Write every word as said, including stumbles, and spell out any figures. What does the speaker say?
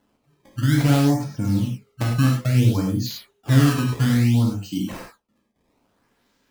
You will often, but not always, hold the current monarchy.